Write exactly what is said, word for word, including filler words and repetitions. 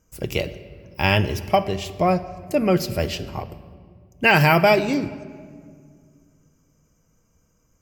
again, and is published by the Motivation Hub. Now, how about you?